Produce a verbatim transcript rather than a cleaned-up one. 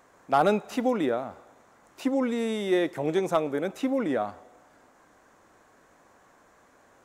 나는 티볼리야. 티볼리의 경쟁 상대는 티볼리야.